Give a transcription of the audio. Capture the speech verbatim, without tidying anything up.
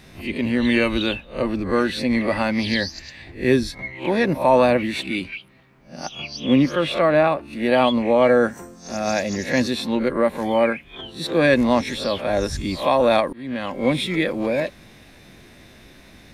if you can hear me over the over the birds singing behind me here, is go ahead and fall out of your ski. Uh, when you first start out, you get out in the water uh, and you're transitioning a little bit rougher water, just go ahead and launch yourself out of the ski, fall out, remount. Once you get wet,